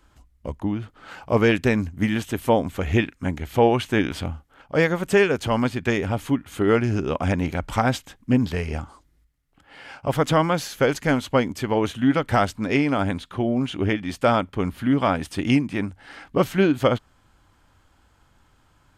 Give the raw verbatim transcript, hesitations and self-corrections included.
og Gud, og vel den vildeste form for held, man kan forestille sig. Og jeg kan fortælle, at Thomas i dag har fuld førlighed, og han ikke er præst, men lærer. Og fra Thomas' faldskærmsspring til vores lytter Carsten Ahner og hans kones uheldige start på en flyrejse til Indien, var flyet først